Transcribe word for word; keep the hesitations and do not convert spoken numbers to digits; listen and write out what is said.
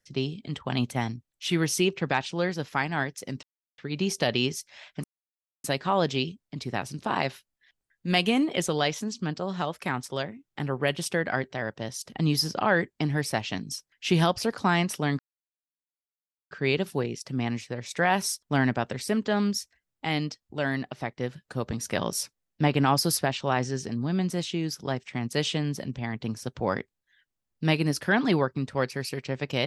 in twenty ten. She received her Bachelor's of Fine Arts in three D Studies and Psychology in two thousand five. Megan is a licensed mental health counselor and a registered art therapist and uses art in her sessions. She helps her clients learn creative ways to manage their stress, learn about their symptoms, and learn effective coping skills. Megan also specializes in women's issues, life transitions, and parenting support. Megan is currently working towards her certificate